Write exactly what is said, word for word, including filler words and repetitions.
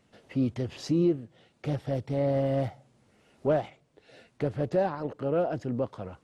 في تفسير كفتاه. واحد، كفتاه عن قراءة البقرة